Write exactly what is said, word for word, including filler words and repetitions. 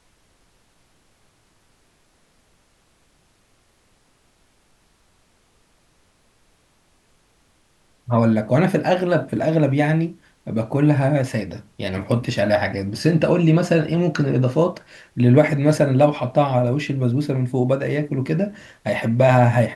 هقول لك، وانا في الاغلب في الاغلب يعني باكلها ساده، يعني ما بحطش عليها حاجات. بس انت قول لي مثلا ايه ممكن الاضافات اللي الواحد مثلا لو حطها على وش البسبوسه من فوق وبدا ياكل وكده هيحبها،